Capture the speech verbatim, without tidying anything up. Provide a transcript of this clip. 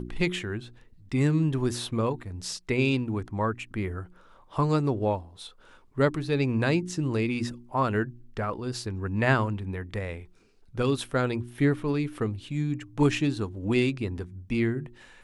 Pictures, dimmed with smoke and stained with March beer, hung on the walls, representing knights and ladies honored, doubtless, and renowned in their day, those frowning fearfully from huge bushes of wig and of beard,